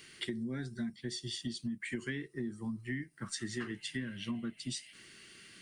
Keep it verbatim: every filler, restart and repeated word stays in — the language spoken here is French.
Quesnoise d'un classicisme épuré, est vendue par ses héritiers à Jean-Baptiste